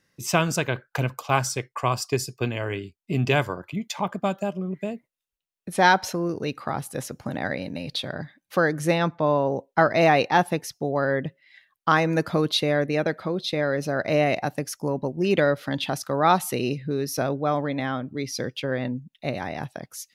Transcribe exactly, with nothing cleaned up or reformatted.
It sounds like a kind of classic cross-disciplinary endeavor. Can you talk about that a little bit? It's absolutely cross-disciplinary in nature. For example, our A I Ethics Board, I'm the co-chair. The other co-chair is our A I Ethics Global Leader, Francesco Rossi, who's a well-renowned researcher in A I ethics.